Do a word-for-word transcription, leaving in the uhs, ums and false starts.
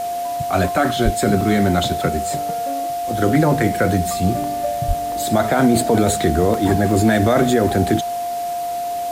ale także celebrujemy nasze tradycje. Odrobiną tej tradycji smakami z Podlaskiego, jednego z najbardziej autentycznych